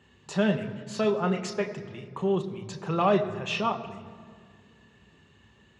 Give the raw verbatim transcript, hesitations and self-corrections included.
Turning so unexpectedly caused me to collide with her sharply.